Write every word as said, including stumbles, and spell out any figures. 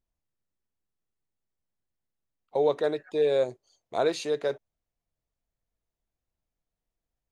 هو كانت معلش هي كانت